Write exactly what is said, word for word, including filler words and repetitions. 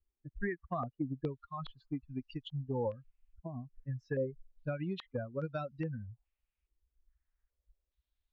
At three o'clock he would go cautiously to the kitchen door, cough, and say, "Daryushka, what about dinner?"